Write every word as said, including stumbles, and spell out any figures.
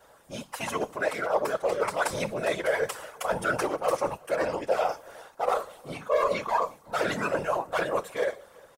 이 t제곱분의 일을 하고요. 또 얼마 이분의 일을 완전제곱을 받아서 육변의 놈이다. 따라 이거 이거 날리면은요. 날리면 어떻게